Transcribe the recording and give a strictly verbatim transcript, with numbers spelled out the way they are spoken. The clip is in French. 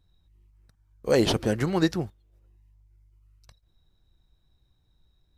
Ouais, il est champion du monde et tout.